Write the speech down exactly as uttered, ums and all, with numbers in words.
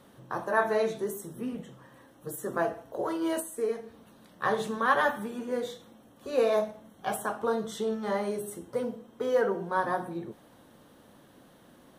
Através desse vídeo, você vai conhecer as maravilhas que é essa plantinha, esse tempero maravilhoso.